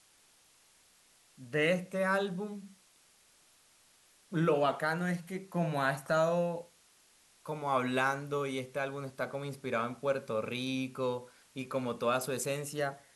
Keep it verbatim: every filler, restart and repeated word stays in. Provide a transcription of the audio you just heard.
De este álbum, lo bacano es que como ha estado como hablando y este álbum está como inspirado en Puerto Rico y como toda su esencia.